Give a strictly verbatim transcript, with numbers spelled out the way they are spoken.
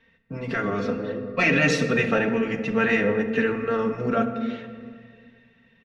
L'unica cosa. Poi il resto potevi fare quello che ti pareva, mettere un muro a...